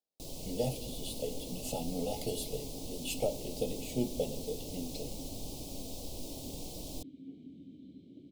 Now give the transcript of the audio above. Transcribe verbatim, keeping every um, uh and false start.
He left his estate to Nathaniel Eckersley, and instructed that it should benefit Hinckley.